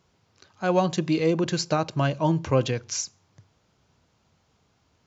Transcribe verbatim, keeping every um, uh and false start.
I want to be able to start my own projects.